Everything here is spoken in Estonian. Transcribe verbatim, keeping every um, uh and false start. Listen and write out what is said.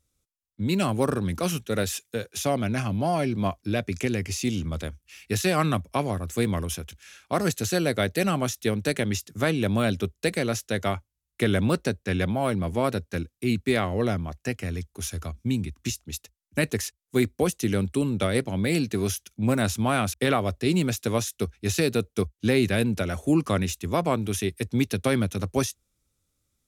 mina vormi kasutades saame näha maailma läbi kellegi silmade ja see annab avarad võimalused. Arvesta sellega, et enamasti on tegemist välja mõeldud tegelastega, kelle mõtetel ja maailmavaadetel ei pea olema tegelikkusega mingit pistmist. Näiteks võib postiljon tunda ebameeldivust mõnes majas elavate inimeste vastu ja seetõttu leida endale hulganisti vabandusi, et mitte toimetada posti.